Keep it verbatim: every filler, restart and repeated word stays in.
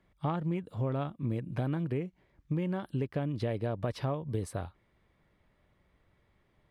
ᱟᱨ ᱢᱤᱫ ᱦᱚᱲᱟᱜ ᱢᱮᱫ ᱫᱟᱱᱟᱝ ᱨᱮ ᱢᱮᱱᱟᱜ ᱞᱮᱠᱟᱱ ᱡᱟᱭᱜᱟ ᱵᱟᱪᱷᱟᱣ ᱵᱮᱥᱟ ᱾